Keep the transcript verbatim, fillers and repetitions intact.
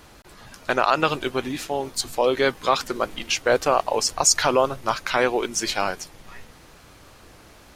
Einer anderen Überlieferung zufolge brachte man ihn später aus Askalon nach Kairo in Sicherheit.